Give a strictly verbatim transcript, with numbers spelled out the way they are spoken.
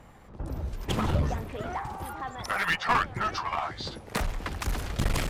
这样可以挡住他们。Enemy turret neutralized.